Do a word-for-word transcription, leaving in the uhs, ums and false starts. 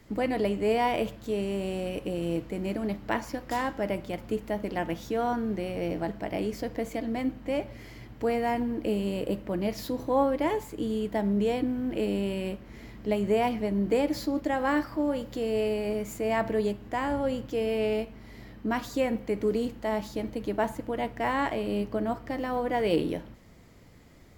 Bueno, la idea es que eh, tener un espacio acá para que artistas de la región, de Valparaíso especialmente, puedan eh, exponer sus obras y también eh, la idea es vender su trabajo y que sea proyectado y que más gente, turistas, gente que pase por acá, eh, conozca la obra de ellos.